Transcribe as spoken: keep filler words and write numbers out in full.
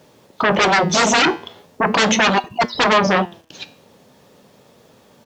Quand tu auras dix ans ou quand tu auras quatre-vingts ans?